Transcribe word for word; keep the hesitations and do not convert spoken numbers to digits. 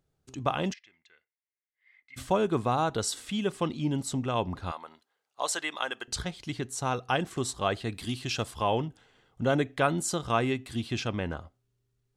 übereinstimmte. Die Folge war, dass viele von ihnen zum Glauben kamen, außerdem eine beträchtliche Zahl einflussreicher griechischer Frauen und eine ganze Reihe griechischer Männer.